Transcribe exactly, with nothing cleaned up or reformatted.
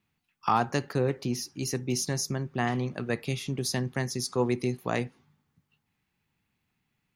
Arthur Curtis is a businessman planning a vacation to San Francisco with his wife.